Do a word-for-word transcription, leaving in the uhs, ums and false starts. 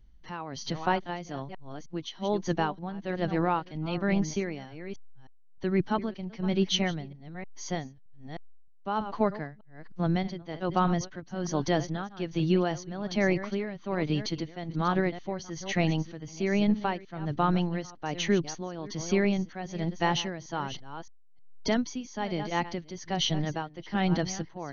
powers to fight ISIL, which holds about one-third of Iraq and neighboring Syria. The Republican Committee Chairman, Sen. Bob Corker, lamented that Obama's proposal does not give the U S military clear authority to defend moderate forces training for the Syrian fight from the bombing risk by troops loyal to Syrian President Bashar Assad. Dempsey cited active discussion about the kind of support